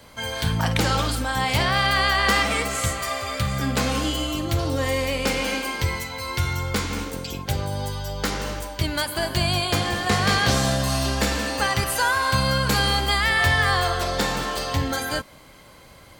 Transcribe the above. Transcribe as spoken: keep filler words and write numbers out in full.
I close my eyes and dream away. It must have been love, but it's over now. It must have